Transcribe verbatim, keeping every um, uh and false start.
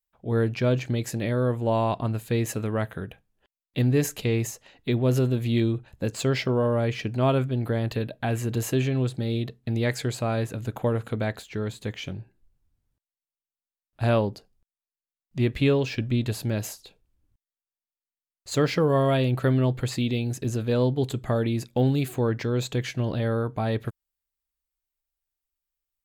where a judge makes an error of law on the face of the record. In this case, it was of the view that certiorari should not have been granted as the decision was made in the exercise of the Court of Quebec's jurisdiction. Held. The appeal should be dismissed. Certiorari in criminal proceedings is available to parties only for a jurisdictional error by a